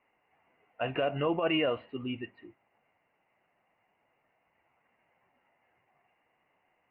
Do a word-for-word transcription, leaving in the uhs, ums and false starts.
I've got nobody else to leave it to.